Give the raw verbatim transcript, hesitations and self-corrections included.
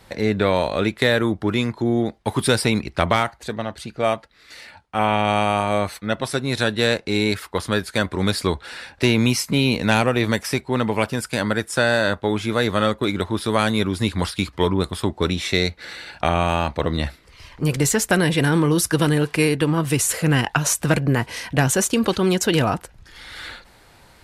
i do likérů, pudinků, ochucuje se jim i tabák třeba například. A v neposlední řadě i v kosmetickém průmyslu. Ty místní národy v Mexiku nebo v Latinské Americe používají vanilku i k dochuzování různých mořských plodů, jako jsou korýši a podobně. Někdy se stane, že nám lusk vanilky doma vyschne a stvrdne. Dá se s tím potom něco dělat?